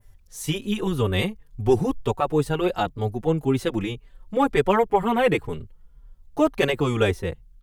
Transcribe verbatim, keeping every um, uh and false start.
C ই অ'-জনে বহুত টকা-পইচালৈ আত্মগোপন কৰিছে বুলি মই পেপাৰত পঢ়া নাই দেখোন। ক'ত কেনেকৈ ওলাইছে?